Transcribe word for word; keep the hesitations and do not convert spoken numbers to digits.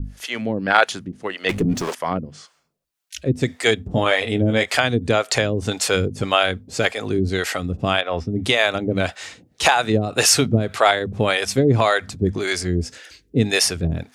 few more matches before you make it into the finals. It's a good point, you know, and it kind of dovetails into to my second loser from the finals. And again, I'm going to caveat this with my prior point. It's very hard to pick losers in this event.